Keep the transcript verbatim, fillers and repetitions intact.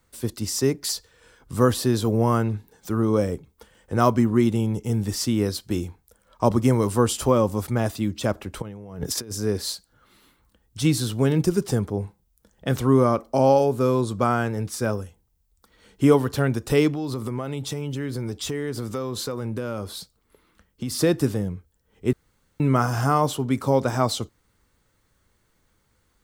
fifty-six, verses one through eight, and I'll be reading in the C S B. I'll begin with verse twelve of Matthew chapter twenty-one. It says this: Jesus went into the temple and threw out all those buying and selling. He overturned the tables of the money changers and the chairs of those selling doves. He said to them, "My house will be called a house of